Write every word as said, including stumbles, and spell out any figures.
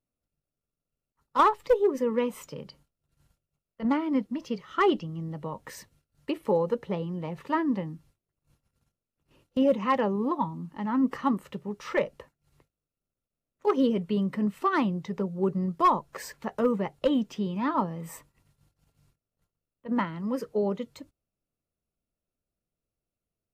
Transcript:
After he was arrested, the man admitted hiding in the box before the plane left London. He had had a long and uncomfortable trip, for he had been confined to the wooden box for over eighteen hours. The man was ordered to